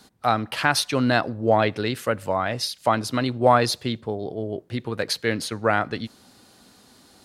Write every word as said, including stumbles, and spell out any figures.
um, cast your net widely for advice. Find as many wise people or people with experience around that you